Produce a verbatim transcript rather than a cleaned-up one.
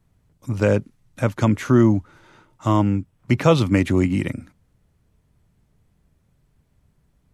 that have come true um, because of Major League Eating.